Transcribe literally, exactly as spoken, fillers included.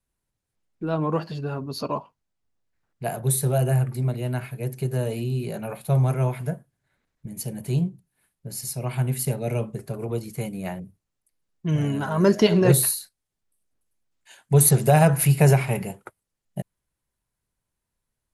لا، ما روحتش دهب بصراحة. لا بص بقى، دهب دي مليانة حاجات كده. ايه، انا رحتها مرة واحدة من سنتين، بس الصراحة نفسي اجرب التجربة دي تاني يعني. امم عملت ايه آه هناك؟ بص بص في دهب في كذا حاجة.